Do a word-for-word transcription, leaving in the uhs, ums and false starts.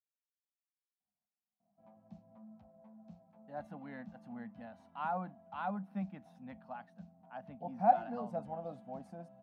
That's a weird. That's a weird guess. I would. I would think it's Nick Claxton. I think. Well, he's Patty Mills has one of those voices